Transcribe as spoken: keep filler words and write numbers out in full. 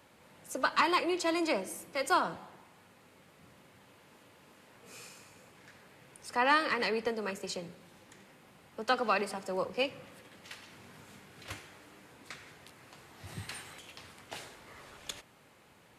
Sebab I like new challenges. That's all. Sekarang, I nak return to my station. We'll talk about this after work, okay?